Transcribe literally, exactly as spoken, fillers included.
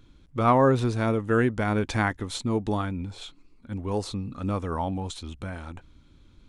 Bowers has had a very bad attack of snow blindness, and Wilson another almost as bad.